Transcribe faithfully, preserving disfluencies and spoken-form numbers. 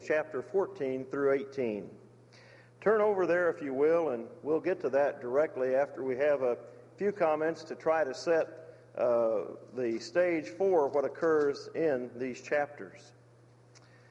chapter fourteen through eighteen. Turn over there if you will, and we'll get to that directly after we have a few comments to try to set uh, the stage for what occurs in these chapters.